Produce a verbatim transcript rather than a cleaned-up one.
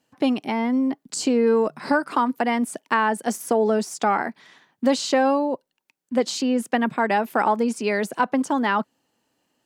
tapping into her confidence as a solo star. The show that she's been a part of for all these years, up until now,